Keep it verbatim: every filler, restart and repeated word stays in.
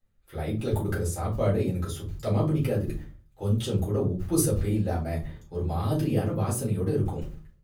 ஃப்ளைட்ல குடுக்குற சாப்பாடு எனக்கு சுத்தமா பிடிக்காது. கொஞ்சம் கூட உப்பு சப்பே இல்லாம ஒரு மாதிரியான வாசனையோட இருக்கும்.